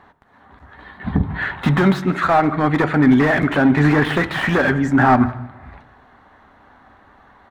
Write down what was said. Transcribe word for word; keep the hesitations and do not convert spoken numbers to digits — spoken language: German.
Die dümmsten Fragen kommen mal wieder von den Lehrämtlern, die sich als schlechte Schüler erwiesen haben.